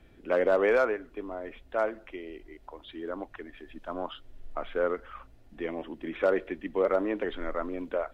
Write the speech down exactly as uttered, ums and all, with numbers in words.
La gravedad del tema es tal que eh, consideramos que necesitamos hacer, digamos, utilizar este tipo de herramienta, que es una herramienta